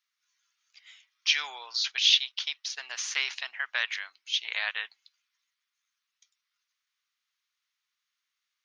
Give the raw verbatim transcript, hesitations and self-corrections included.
Jewels which she keeps in the safe in her bedroom, she added.